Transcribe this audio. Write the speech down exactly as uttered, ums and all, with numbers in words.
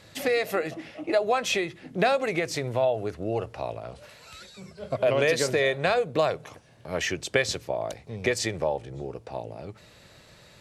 Fair for you know. Once you nobody gets involved with water polo unless they're no bloke. I should specify mm. gets involved in water polo